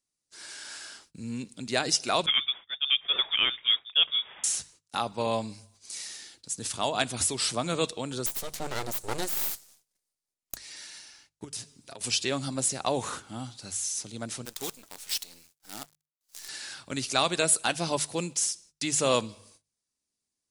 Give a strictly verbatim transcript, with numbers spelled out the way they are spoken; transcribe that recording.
Und ja, ich glaube, aber dass eine Frau einfach so schwanger wird, ohne das Zutun eines Mannes. Gut, in der Auferstehung haben wir es ja auch. Ja, das soll jemand von den Toten auferstehen. Ja. Und ich glaube, dass einfach aufgrund dieser